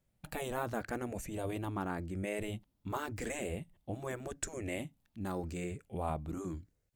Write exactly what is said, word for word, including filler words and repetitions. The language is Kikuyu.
Aka ĩrathaka na mũbira wĩna marangi merĩ ma grey, ũmwe mũtune na ũngĩ wa blue.